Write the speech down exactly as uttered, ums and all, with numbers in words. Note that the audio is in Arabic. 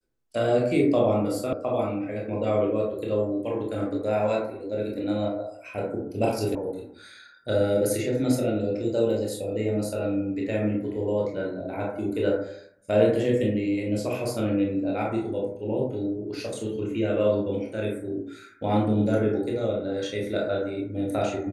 أكيد طبعًا، بس أنا طبعًا حاجات مضيعة للوقت وكده، وبرضه كانت بتضيّع وقتي لدرجة إن أنا ح كنت باحذف وكده. آآ، بس شايف مثلًا لو تشوف دولة زي السعودية مثلًا بتعمل بطولات للألعاب دي وكده، فهل أنت شايف إن إن صح أصلًا إن الألعاب دي تبقى بطولات و والشخص يدخل فيها بقى ويبقى محترف و وعنده مدرب وكده، والّا شايف لأ، دي ما ينفعش؟